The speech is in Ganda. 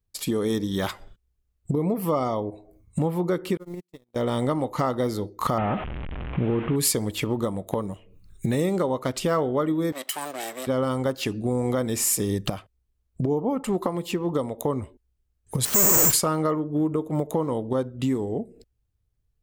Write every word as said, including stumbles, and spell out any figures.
industrial area. Bwe muva awo muvuga kilomita endala nga mukaaga zokka ng'otuuse mu kibuga Mukono, naye nga wakati awo waliwo ebitundu ebirala nga Kigunga ne Seeta. Bw'oba otuuka mu kibuga Mukono, osooka okusanga luguudo ku mukono ogwa ddyo